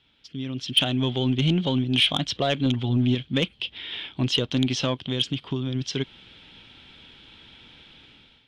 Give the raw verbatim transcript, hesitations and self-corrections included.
wir uns entscheiden, wo wollen wir hin, wollen wir in der Schweiz bleiben oder wollen wir weg? Und sie hat dann gesagt, wäre es nicht cool, wenn wir zurück